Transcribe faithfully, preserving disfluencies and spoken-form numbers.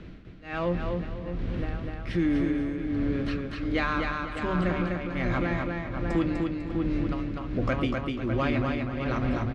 แล้วคือทางยาช่วงแรกเนี่ยครับคุณคุณคุณปกติหรือว่ายังไม่รับ